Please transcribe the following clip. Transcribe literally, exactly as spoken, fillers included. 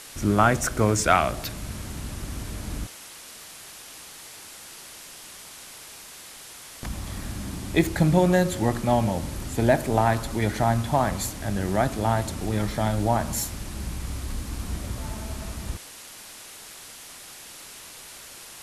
The light goes out. If components work normal, the left light will shine twice and the right light will shine once.